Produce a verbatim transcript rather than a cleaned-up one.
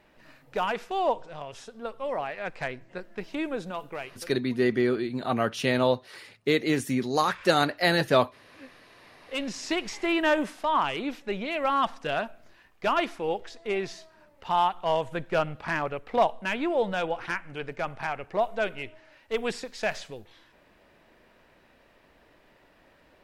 Guy Fawkes. Oh, look, all right, okay. The, the humor's not great. It's going to be debuting on our channel. It is the Locked On N F L. In sixteen oh five, the year after, Guy Fawkes is part of the Gunpowder Plot. Now, you all know what happened with the Gunpowder Plot, don't you? It was successful.